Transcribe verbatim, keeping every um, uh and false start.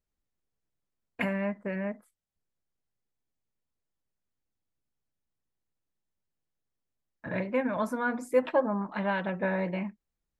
Evet, evet. Öyle mi? O zaman biz yapalım ara ara böyle.